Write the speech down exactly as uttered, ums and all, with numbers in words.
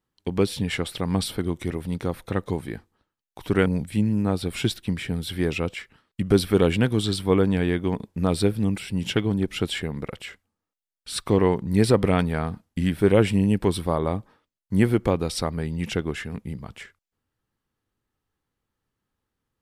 Obecnie siostra ma swego kierownika w Krakowie, któremu winna ze wszystkim się zwierzać i bez wyraźnego zezwolenia jego na zewnątrz niczego nie przedsiębrać. Skoro nie zabrania i wyraźnie nie pozwala, nie wypada samej niczego się imać.